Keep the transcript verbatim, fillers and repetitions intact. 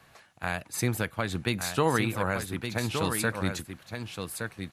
Uh, seems like quite a big story, uh, or, like has the potential, certainly, or has to, the potential certainly